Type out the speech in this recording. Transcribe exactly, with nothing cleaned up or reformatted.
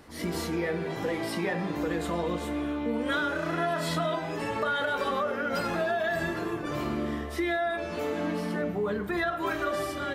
Si siempre y siempre sos una razón para volver, siempre se vuelve a Buenos Aires.